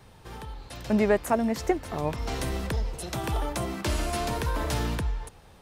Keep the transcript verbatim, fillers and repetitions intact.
Und die Bezahlung stimmt auch.